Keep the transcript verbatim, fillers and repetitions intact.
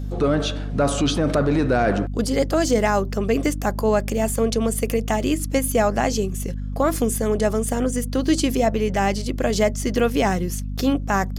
da sustentabilidade. O diretor-geral também destacou a criação de uma secretaria especial da agência, com a função de avançar nos estudos de viabilidade de projetos hidroviários, que impactam